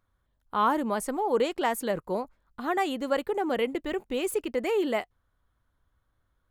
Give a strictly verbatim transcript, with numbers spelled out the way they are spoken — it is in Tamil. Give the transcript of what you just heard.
ஆறு மாசமா ஒரே கிளாஸ்ல இருக்கோம், ஆனா இதுவரைக்கும் நம்ம ரெண்டு பேரும் பேசிக்கிட்டதே இல்ல.